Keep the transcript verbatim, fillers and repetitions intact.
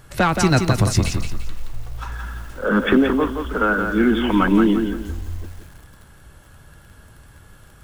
فأعطينا التفاصيل. فيما يخص فيروس حماني